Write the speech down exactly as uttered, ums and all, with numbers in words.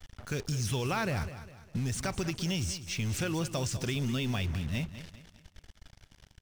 că izolarea ne scapă de chinezi și în felul ăsta o să trăim noi mai bine,